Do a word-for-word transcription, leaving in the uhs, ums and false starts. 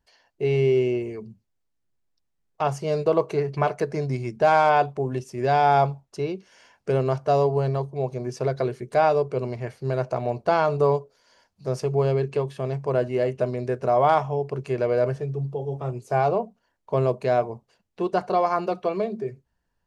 eh, haciendo lo que es marketing digital, publicidad, ¿sí? Pero no ha estado bueno, como quien dice, la calificado, pero mi jefe me la está montando. Entonces voy a ver qué opciones por allí hay también de trabajo, porque la verdad me siento un poco cansado con lo que hago. ¿Tú estás trabajando actualmente?